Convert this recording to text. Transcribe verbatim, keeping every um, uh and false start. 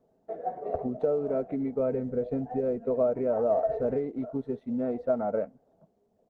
Kutsadura kimikoaren presentzia itogarria da, sarri ikusezina izan arren.